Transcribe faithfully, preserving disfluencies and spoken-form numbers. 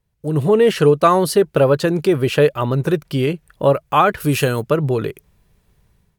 उन्होंने श्रोताओं से प्रवचन के विषय आमंत्रित किए और आठ विषयों पर बोले।